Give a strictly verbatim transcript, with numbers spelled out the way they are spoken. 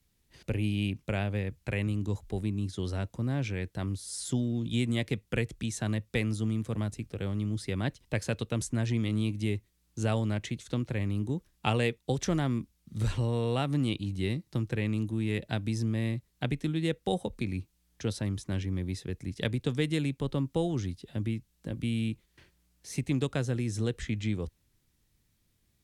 pri práve tréningoch povinných zo zákona, že tam sú, je nejaké predpísané penzum informácií, ktoré oni musia mať, tak sa to tam snažíme niekde zaonačiť v tom tréningu. Ale o čo nám hlavne ide v tom tréningu je, aby sme, aby tí ľudia pochopili, čo sa im snažíme vysvetliť, aby to vedeli potom použiť, aby, aby si tým dokázali zlepšiť život.